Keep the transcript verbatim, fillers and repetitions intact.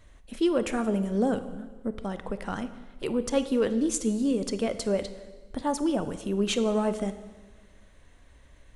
"If you were travelling alone," replied Quickeye, "it would take you at least a year to get to it, but as we are with you, we shall arrive there."